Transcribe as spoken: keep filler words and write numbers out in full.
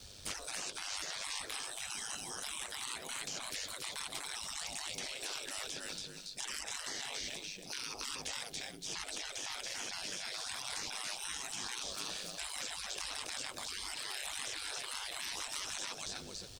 That was it.